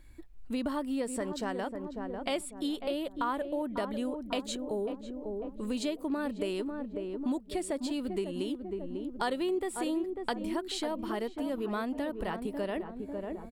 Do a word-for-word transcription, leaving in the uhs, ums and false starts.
विभागीय संचालक S E A R O W H O Vijaykumar देव, मुख्य सचिव दिल्ली, अरविंद सिंग, अध्यक्ष भारतीय विमानतळ प्राधिकरण,